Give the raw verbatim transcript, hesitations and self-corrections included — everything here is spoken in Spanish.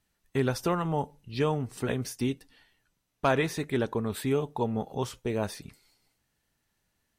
El astrónomo John Flamsteed parece que la conoció como Os Pegasi.